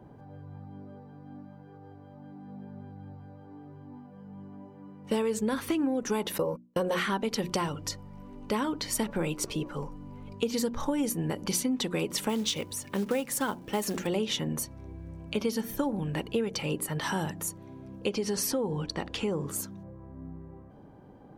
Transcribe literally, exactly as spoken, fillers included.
There is nothing more dreadful than the habit of doubt. Doubt separates people. It is a poison that disintegrates friendships and breaks up pleasant relations. It is a thorn that irritates and hurts. It is a sword that kills.